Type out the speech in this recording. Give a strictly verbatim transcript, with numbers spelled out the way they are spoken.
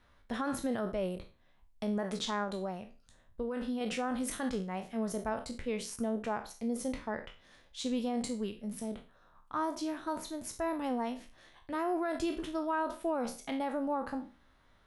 The huntsman obeyed, and led the child away. But when he had drawn his hunting knife and was about to pierce Snowdrop's innocent heart, she began to weep and said, "Ah, dear huntsman, spare my life, and I will run deep into the wild forest and never more come